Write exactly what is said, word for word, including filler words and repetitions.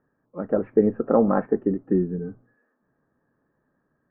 aquela experiência traumática que ele teve, né?